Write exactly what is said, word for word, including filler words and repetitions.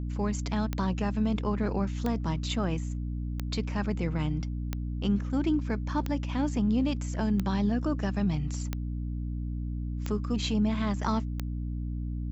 forced out by government order or fled by choice, to cover their rent, including for public housing units owned by local governments. Fukushima has often